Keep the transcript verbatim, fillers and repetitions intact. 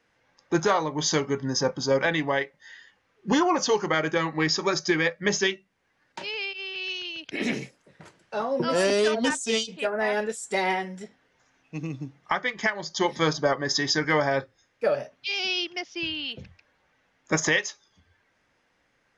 The dialogue was so good in this episode. Anyway, we want to talk about it, don't we? So let's do it. Missy. Oh, hey, Missy. Don't I understand? I think Kat wants to talk first about Missy, so go ahead. Go ahead. Yay, Missy. That's it?